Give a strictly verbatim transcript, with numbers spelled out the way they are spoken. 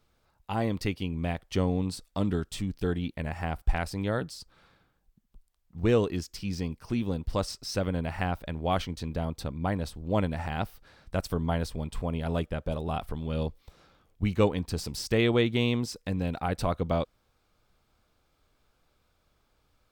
I am taking Mac Jones under two thirty and a half passing yards. Will is teasing Cleveland plus seven and a half and Washington down to minus one and a half. That's for minus one twenty. I like that bet a lot from Will. We go into some stay away games, and then I talk about